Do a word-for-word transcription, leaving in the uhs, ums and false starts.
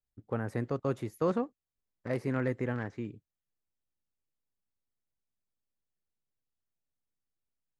con acento todo chistoso, ahí sí no le tiran así.